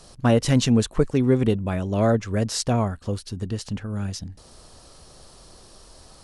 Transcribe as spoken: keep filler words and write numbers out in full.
My attention was quickly riveted by a large red star close to the distant horizon.